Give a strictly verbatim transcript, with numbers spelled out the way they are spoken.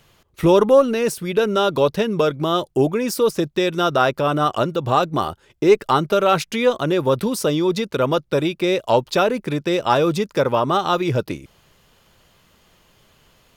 ફ્લોરબોલને સ્વીડનના ગોથેનબર્ગમાં ઓગણીસસો સિત્તેરના દાયકાના અંત ભાગમાં એક આંતરરાષ્ટ્રીય અને વધુ સંયોજિત રમત તરીકે ઔપચારિક રીતે આયોજિત કરવામાં આવી હતી.